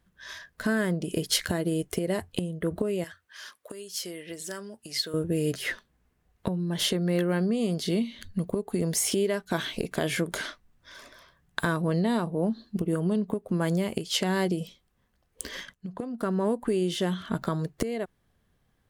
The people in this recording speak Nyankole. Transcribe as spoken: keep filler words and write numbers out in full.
kandi ekikareetera endogoya kweyikiririzamu izooba eryo. Omu mashemererwa mingi nikwe kwimutsya iraka ekajuga. Aho naaho buri omwe nikwe kumanya ekyari. Nikwe mukama we kwija akamuteera